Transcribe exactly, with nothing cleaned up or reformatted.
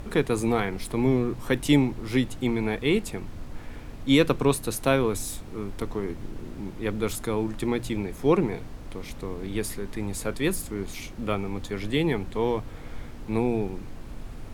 это знаем, что мы хотим жить именно этим, и это просто ставилось в такой, я бы даже сказал, ультимативной форме, то, что если ты не соответствуешь данным утверждениям, то, ну,